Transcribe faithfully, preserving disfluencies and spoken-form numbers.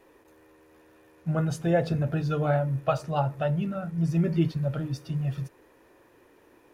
Мы настоятельно призываем посла Танина незамедлительно провести неофициальные переговоры.